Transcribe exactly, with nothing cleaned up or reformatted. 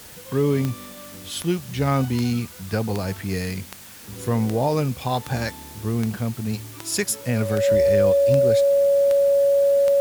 Brewing Sloop John B. Double I P A from Wallenpaupack Brewing Company, sixth Anniversary Ale, English